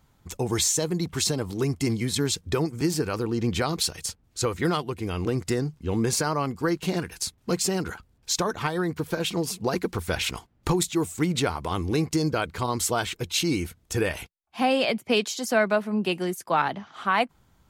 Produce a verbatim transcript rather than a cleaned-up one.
Over seventy percent of LinkedIn users don't visit other leading job sites. So if you're not looking on LinkedIn, you'll miss out on great candidates like Sandra. Start hiring professionals like a professional. Post your free job on linkedin dot com slash achieve today. Hey, it's Paige DeSorbo from Giggly Squad. Hi.